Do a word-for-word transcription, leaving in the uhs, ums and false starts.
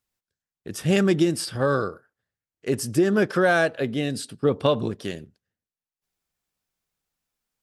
It's him against her. It's Democrat against Republican.